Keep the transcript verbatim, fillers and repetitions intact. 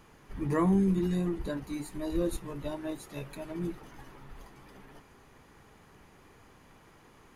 Brown believed that these measures would damage the economy.